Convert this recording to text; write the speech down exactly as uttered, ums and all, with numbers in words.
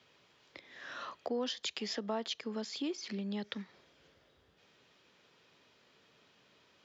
кошечки собачки у вас есть или нету